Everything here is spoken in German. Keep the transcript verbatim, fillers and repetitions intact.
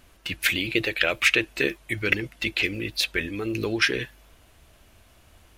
Die Pflege der Grabstätte übernimmt die Chemnitz-Bellman-Loge.